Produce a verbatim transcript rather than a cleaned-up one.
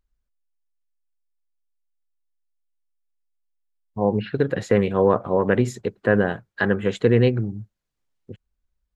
هو مش فكرة أسامي، هو هو باريس ابتدى أنا مش هشتري نجم